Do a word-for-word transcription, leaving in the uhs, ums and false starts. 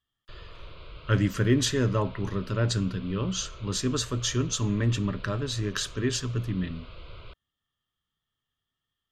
A diferència d'autoretrats anteriors, les seves faccions són menys marcades i expressa patiment.